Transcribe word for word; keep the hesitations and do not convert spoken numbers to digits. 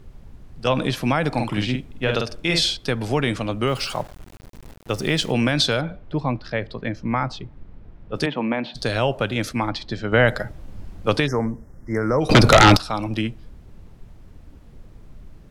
dan is voor mij de conclusie, ja, dat is ter bevordering van het burgerschap. Dat is om mensen toegang te geven tot informatie. Dat is om mensen te helpen die informatie te verwerken. Dat is om dialoog met elkaar aan te gaan, om die